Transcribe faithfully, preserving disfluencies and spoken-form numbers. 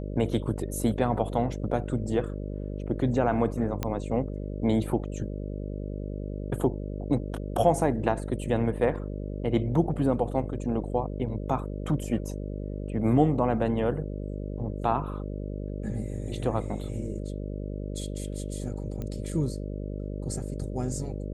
Mec, écoute, c'est hyper important, je peux pas tout te dire. Je peux que te dire la moitié des informations, mais il faut que tu... Il faut qu'on prend ça avec glace que tu viens de me faire. Elle est beaucoup plus importante que tu ne le crois et on part tout de suite. Tu montes dans la bagnole, on part et je te raconte. Tu, tu, tu, tu vas comprendre quelque chose. Quand ça fait trois ans